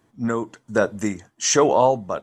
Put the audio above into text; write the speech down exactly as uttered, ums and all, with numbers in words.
Note that the Show All button